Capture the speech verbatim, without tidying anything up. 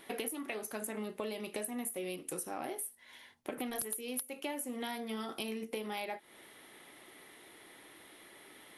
Creo que siempre buscan ser muy polémicas en este evento, ¿sabes? Porque no sé si viste que hace un año el tema era